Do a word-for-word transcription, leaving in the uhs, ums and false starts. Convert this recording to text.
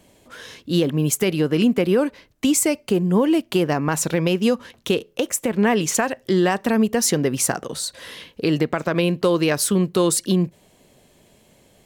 Y el Ministerio del Interior dice que no le queda más remedio que externalizar la tramitación de visados. El Departamento de Asuntos Internos